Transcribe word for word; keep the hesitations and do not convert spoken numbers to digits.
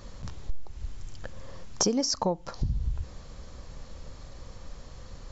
телескоп